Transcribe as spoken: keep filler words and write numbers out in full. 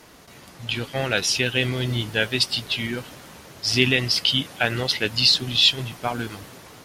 Durant la cérémonie d'investiture, Zelensky annonce la dissolution du parlement.